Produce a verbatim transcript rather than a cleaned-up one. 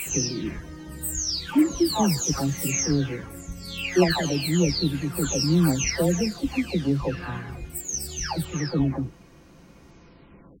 Seria. Não se importe com as tristezas, e a cada dia tire do seu caminho as pedras que conseguir roubar. É que você não